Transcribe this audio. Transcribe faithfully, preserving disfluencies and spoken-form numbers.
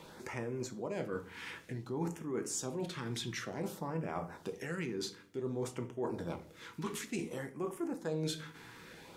pens, whatever, and go through it several times and try to find out the areas that are most important to them. Look for the area, look for the things